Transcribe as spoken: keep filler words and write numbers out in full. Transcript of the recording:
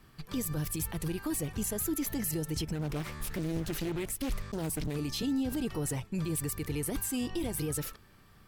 Избавьтесь от варикоза и сосудистых звездочек на ногах. В клинике Флебэксперт лазерное лечение варикоза без госпитализации и разрезов.